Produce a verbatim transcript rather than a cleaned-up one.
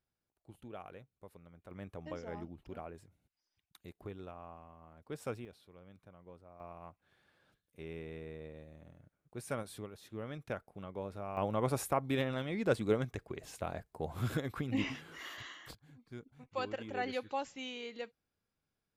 culturale, poi fondamentalmente è un bagaglio Esatto. culturale, sì. E quella, questa sì, è assolutamente una cosa. E questa è una- sicur- sicuramente ecco, una cosa, una cosa stabile nella mia vita, sicuramente è questa, ecco. Quindi Un po' devo tra, dire tra che gli ci- opposti, gli